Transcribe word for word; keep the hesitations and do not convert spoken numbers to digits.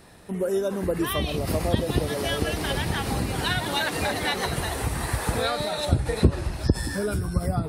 Mbak Ira numba di fama la fama ben ko la wala numba ya